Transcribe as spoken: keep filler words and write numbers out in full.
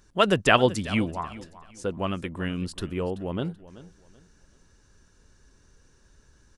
"What the devil do you want?" said one of the grooms to the old woman.